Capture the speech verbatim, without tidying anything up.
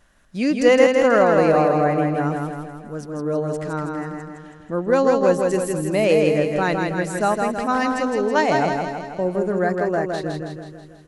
You did it thoroughly all right enough, was Marilla's comment. Marilla was dismayed at finding herself inclined to laugh over the recollection.